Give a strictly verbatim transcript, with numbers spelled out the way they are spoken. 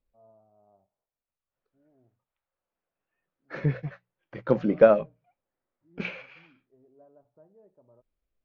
Ah, uf, Es mm, complicado. camarón. Mira, sí, eh, la lasaña de camarón.